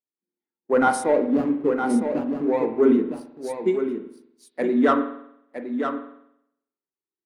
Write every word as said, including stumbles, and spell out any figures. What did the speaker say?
When I saw a young when I saw Joshua Williams speak at a young at a young